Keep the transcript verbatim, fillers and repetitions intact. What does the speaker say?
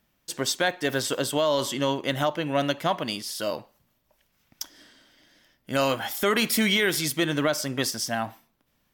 perspective as as well as, you know, in helping run the companies. So, you know, thirty-two years he's been in the wrestling business now.